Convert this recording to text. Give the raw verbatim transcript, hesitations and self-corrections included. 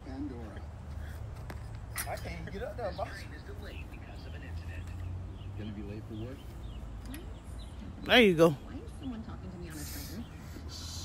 Pandora. I can't even get up there, boss. Gonna be late for work? There you go.